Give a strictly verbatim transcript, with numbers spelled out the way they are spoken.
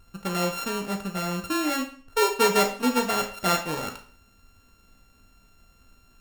Information and to volunteer, please visit LibriVox dot org.